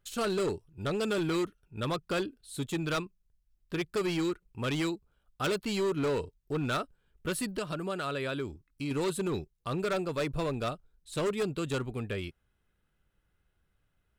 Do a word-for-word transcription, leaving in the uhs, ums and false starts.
రాష్ట్రాల్లో నంగనల్లూరు, నమక్కల్, సుచింద్రం, త్రిక్కవియూర్ మరియు అలతియూర్ లో ఉన్న ప్రసిద్ధ హనుమాన్ ఆలయాలు ఈ రోజును అంగరంగ వైభవంగా, శౌర్యంతో జరుపుకుంటాయి.